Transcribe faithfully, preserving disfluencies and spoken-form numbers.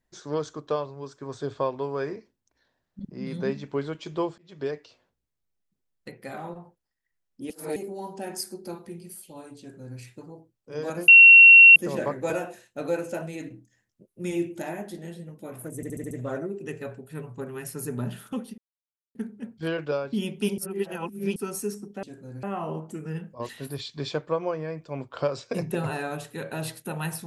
Vou escutar as músicas que você falou aí e daí Uhum, depois eu te dou o feedback. legal. E eu fiquei com vontade de escutar o Pink Floyd agora. Acho que eu vou. É, Embora então, seja. bacana. Agora, agora tá meio, meio tarde, né? A gente não pode fazer barulho, que daqui a pouco já não pode mais fazer barulho. Verdade. E Pink Floyd é ouvindo você escutar agora. Tá alto, né? Ó, deixa, deixa pra amanhã, então, no caso. Então, é, eu acho que acho que tá mais